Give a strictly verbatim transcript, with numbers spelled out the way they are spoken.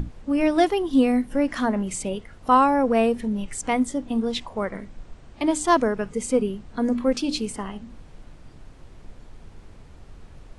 We are living here, for economy's sake, far away from the expensive English Quarter, in a suburb of the city on the Portici side.